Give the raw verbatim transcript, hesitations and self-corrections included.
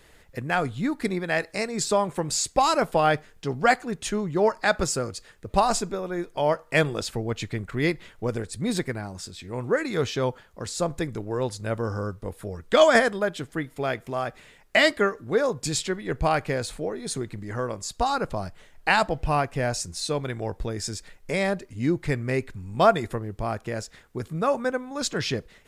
And now you can even add any song from Spotify directly to your episodes. The possibilities are endless for what you can create, whether it's music analysis, your own radio show, or something the world's never heard before. Go ahead and let your freak flag fly. Anchor will distribute your podcast for you so it can be heard on Spotify, Apple Podcasts, and so many more places. And you can make money from your podcast with no minimum listenership.